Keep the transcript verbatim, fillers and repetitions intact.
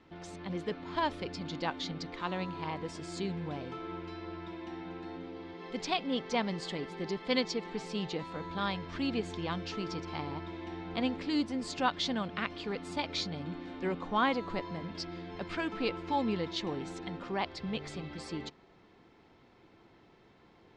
and is the perfect introduction to colouring hair the Sassoon way. The technique demonstrates the definitive procedure for applying previously untreated hair and includes instruction on accurate sectioning, the required equipment, appropriate formula choice and correct mixing procedure.